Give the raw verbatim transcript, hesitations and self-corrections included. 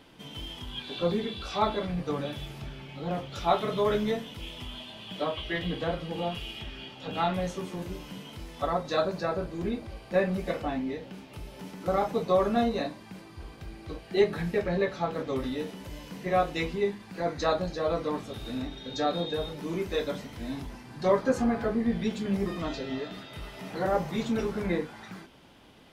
तो कभी भी खा कर नहीं दौड़े। अगर आप खा कर दौड़ेंगे तो आपके पेट में दर्द होगा, थकान महसूस होगी और आप ज़्यादा से ज़्यादा दूरी तय नहीं कर पाएंगे। अगर आपको दौड़ना ही है तो एक घंटे पहले खा कर दौड़िए, फिर आप देखिए कि आप ज़्यादा से ज़्यादा दौड़ सकते हैं, ज़्यादा से ज़्यादा दूरी तय कर सकते हैं। दौड़ते समय कभी भी बीच में नहीं रुकना चाहिए। अगर आप बीच में रुकेंगे